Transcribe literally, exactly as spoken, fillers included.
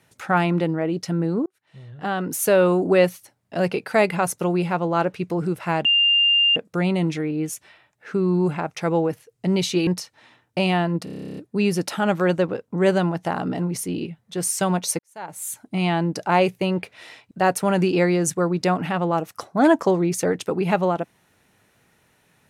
primed and ready to move. Yeah. Um, so with, like at Craig Hospital, we have a lot of people who've had brain injuries who have trouble with initiating, and we use a ton of rhythm with them, and we see just so much success. And I think that's one of the areas where we don't have a lot of clinical research, but we have a lot of